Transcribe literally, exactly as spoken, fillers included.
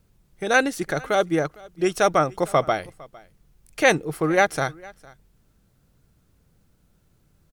Hena ne Sikakrabea Data Bank Kofa by Ken Oforiatta.